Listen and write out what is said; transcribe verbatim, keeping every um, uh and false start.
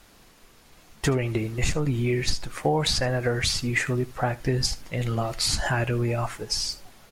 During the initial years, the four senators usually practiced in Lott's hideaway office.